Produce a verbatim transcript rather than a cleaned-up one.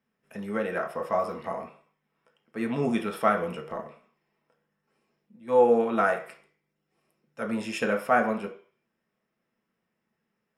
and you rented that for a thousand pound, but your mortgage was five hundred pound. You're like, that means you should have five hundred